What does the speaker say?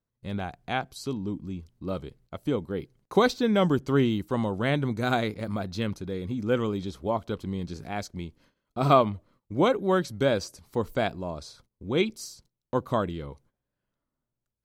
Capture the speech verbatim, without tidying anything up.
and I absolutely love it. I feel great. Question number three from a random guy at my gym today, and he literally just walked up to me and just asked me, um, what works best for fat loss, weights or cardio?